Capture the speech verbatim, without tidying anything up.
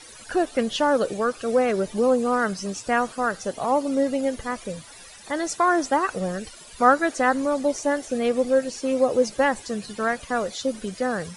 Cook and Charlotte worked away with willing arms and stout hearts at all the moving and packing, and as far as that went, Margaret's admirable sense enabled her to see what was best and to direct how it should be done.